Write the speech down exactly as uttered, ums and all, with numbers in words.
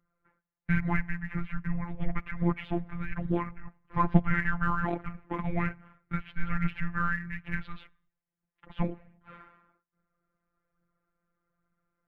You might be because you're doing a little bit too much something that you don't want to do. It's not something I hear very often, by the way. This, these are just two very unique cases. So,